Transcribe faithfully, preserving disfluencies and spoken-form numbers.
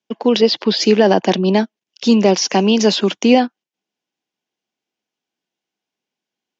càlculs és possible determinar quin dels camins de sortida